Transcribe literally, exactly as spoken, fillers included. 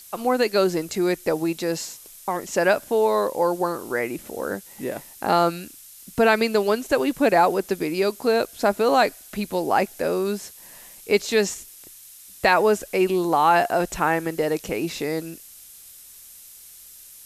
more that goes into it that we just aren't set up for or weren't ready for. Yeah. Um, but I mean, the ones that we put out with the video clips, I feel like people like those. It's just, that was a lot of time and dedication